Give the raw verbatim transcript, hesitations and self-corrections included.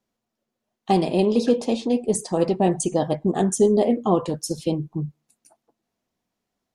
Eine ähnliche Technik ist heute beim Zigarettenanzünder im Auto zu finden.